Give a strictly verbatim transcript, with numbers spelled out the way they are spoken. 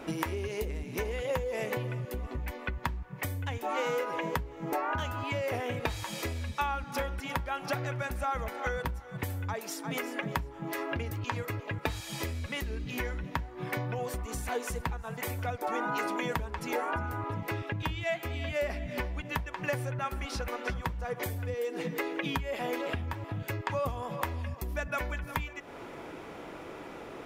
Yeah, yeah, yeah. All thirteen ganja heavens are of earth. I spin mid-ear, middle ear. Most decisive analytical twin is wear and tear. Yeah, yeah. We did the blessed ambition on the youth type of pain. Yeah, whoa. Fed up with feeding.